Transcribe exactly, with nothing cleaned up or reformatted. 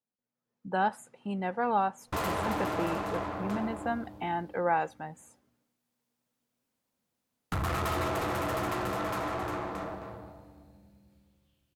Thus he never lost his sympathy with humanism and Erasmus.